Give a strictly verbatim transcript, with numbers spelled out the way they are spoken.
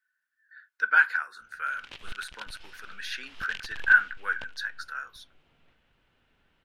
The Backhausen firm was responsible for the machine-printed and woven textiles.